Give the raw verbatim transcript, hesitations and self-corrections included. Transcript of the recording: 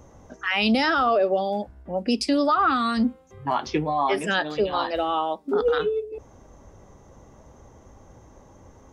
I know. It won't won't be too long. Not too long. It's, it's not really too not. long at all. Uh-uh.